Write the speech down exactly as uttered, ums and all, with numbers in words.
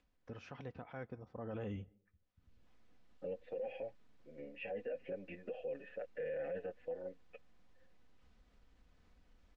ترشح لي حاجه كده اتفرج عليها ايه؟ انا بصراحه مش عايز افلام جديده خالص. آه، عايز اتفرج